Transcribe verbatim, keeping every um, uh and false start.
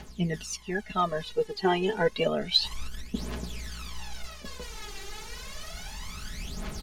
in obscure commerce with Italian art dealers.